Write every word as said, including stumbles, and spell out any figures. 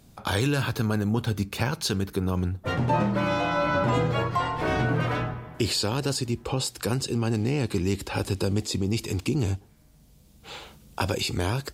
Eile hatte meine Mutter die Kerze mitgenommen. Ich sah, dass sie die Post ganz in meine Nähe gelegt hatte, damit sie mir nicht entginge. Aber ich merkte,